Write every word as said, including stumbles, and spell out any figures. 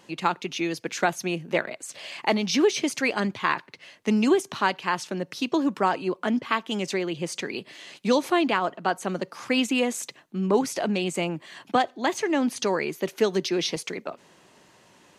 You talk to Jews, but trust me, there is. And in Jewish History Unpacked, the newest podcast from the people who brought you Unpacking Israeli History, you'll find out about some of the craziest, most amazing, but lesser-known stories that fill the Jewish history book.